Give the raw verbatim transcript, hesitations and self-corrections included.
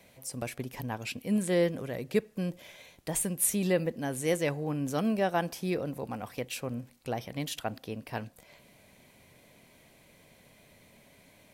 zum Beispiel die Kanarischen Inseln oder Ägypten. Das sind Ziele mit einer sehr, sehr hohen Sonnengarantie und wo man auch jetzt schon gleich an den Strand gehen kann.